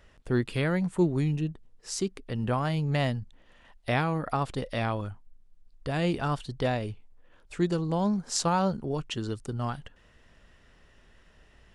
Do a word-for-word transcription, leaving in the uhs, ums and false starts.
through caring for wounded, sick, and dying men, hour after hour, day after day, through the long, silent watches of the night.